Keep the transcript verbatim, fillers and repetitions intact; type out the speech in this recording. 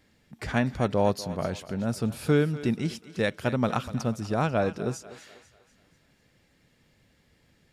Kein Pardon zum Beispiel. Ne? So ein Film, den ich, der gerade mal achtundzwanzig Jahre alt ist,